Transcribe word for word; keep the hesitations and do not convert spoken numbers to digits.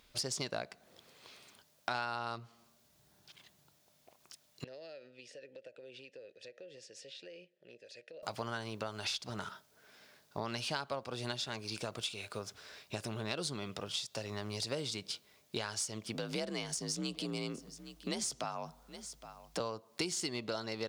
Přesně tak. A no a výsledek byl takový, že jí to řekl, že se sešli, on jí to řekl a ona na něj byla naštvaná. A on nechápal, proč je naštvaná, říkal, počkej, jako, já tomu nerozumím, proč tady na mě řveš, vždyť já jsem ti byl věrný, já jsem s nikým jiným nespal. To ty jsi mi byla nevěrná.